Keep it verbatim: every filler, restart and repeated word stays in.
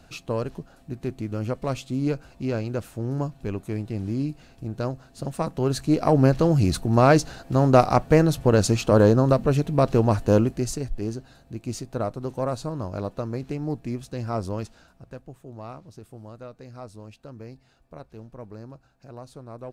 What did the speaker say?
histórico de ter tido angioplastia e ainda fuma, pelo que eu entendi. Então, são fatores que aumentam o risco, mas não dá, apenas por essa história aí, não dá pra gente bater o martelo e ter certeza de que se trata do coração, não. Ela também tem motivos, tem razões, até por fumar, você fumando, ela tem razões também para ter um problema relacionado ao